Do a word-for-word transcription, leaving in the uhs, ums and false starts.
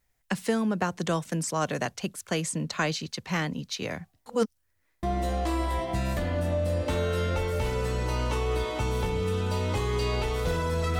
a film about the dolphin slaughter that takes place in Taiji, Japan each year.